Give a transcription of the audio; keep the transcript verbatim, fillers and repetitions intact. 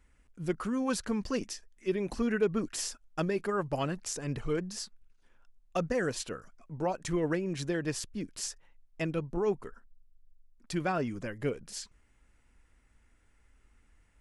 The crew was complete. It included a boots, a maker of bonnets and hoods, a barrister brought to arrange their disputes, and a broker to value their goods.